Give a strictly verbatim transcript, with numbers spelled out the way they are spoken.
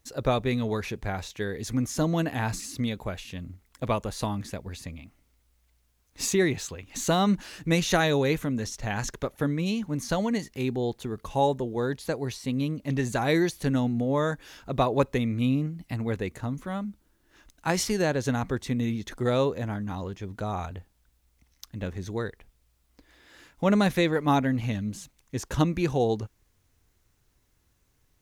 about being a worship pastor is when someone asks me a question about the songs that we're singing. Seriously, some may shy away from this task, but for me, when someone is able to recall the words that we're singing and desires to know more about what they mean and where they come from, I see that as an opportunity to grow in our knowledge of God and of His Word. One of my favorite modern hymns is Come Behold